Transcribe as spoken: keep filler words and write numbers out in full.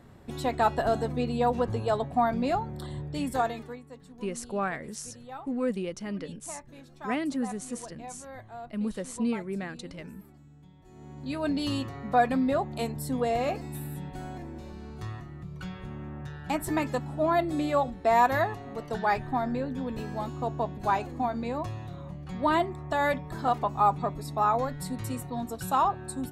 Check out the other video with the yellow cornmeal. These are the ingredients that you will The Esquires, who were the attendants, ran to his assistance and with a sneer remounted him. You will need buttermilk and two eggs. And to make the cornmeal batter with the white cornmeal, you will need one cup of white cornmeal, one third cup of all-purpose flour, two teaspoons of salt, two